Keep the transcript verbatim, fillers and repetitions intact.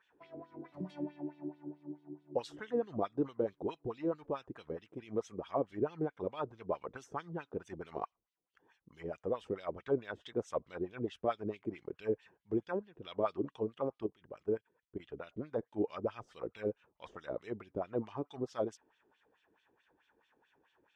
ඔස්ට්‍රේලියානු මධ්‍යම බැංකුව පොලි අනුපාතික වැඩි කිරීම සඳහා විරාමයක් ලබා දෙන බවට සංඥා කර තිබෙනවා. මේ අතර ඔස්ට්‍රේලියාවට න්‍යෂ්ටික සබ්මැරින නිෂ්පාදනය කිරීමට බ්‍රිතාන්‍යයට ලබා දුන් කොන්ත්‍රාත්තුව පිළිබඳ පීටර් ඩටන් දැක්වූ අදහස් වලට ඔස්ට්‍රේලියාවේ බ්‍රිතාන්‍ය මහ කොමසාරිස්